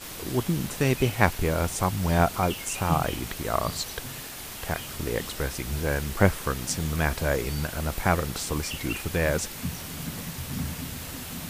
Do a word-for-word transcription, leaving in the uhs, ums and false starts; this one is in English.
Wouldn't they be happier somewhere outside, he asked, tactfully expressing his own preference in the matter in an apparent solicitude for theirs.